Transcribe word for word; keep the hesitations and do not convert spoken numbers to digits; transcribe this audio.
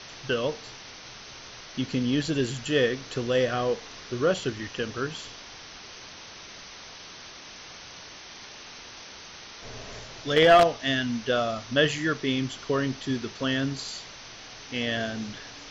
built, you can use it as a jig to lay out the rest of your timbers. Lay out and uh, measure your beams according to the plans and